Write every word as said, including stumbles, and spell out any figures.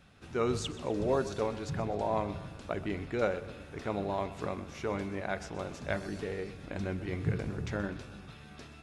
Those awards don't just come along by being good. They come along from showing the excellence every day and then being good in return.